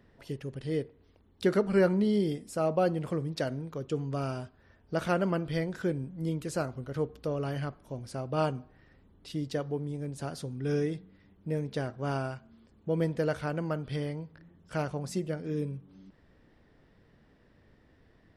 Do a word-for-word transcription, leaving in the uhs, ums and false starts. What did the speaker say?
เขตทั่วประเทศเกี่ยวกับเรื่องนี้ชาวบ้านอยู่นครหลวงวิงจันทน์ก็จมว่าราคาน้ำมันแพงขึ้นยิ่งจะสร้างผลกระทบต่อรายรับของชาวบ้านที่จะบ่มีเงินสะสมเลยเนื่องจากว่าบ่แม่นแต่ราคาน้ำมันแพงค่าของชีพอย่างอื่น